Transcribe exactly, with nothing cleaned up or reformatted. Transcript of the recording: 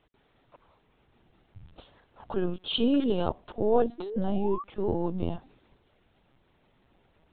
включи леопольд на ютубе